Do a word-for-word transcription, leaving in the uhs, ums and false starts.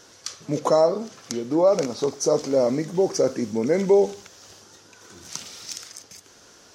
מוכר, ידוע, לנסות קצת להעמיק בו, קצת להתבונן בו.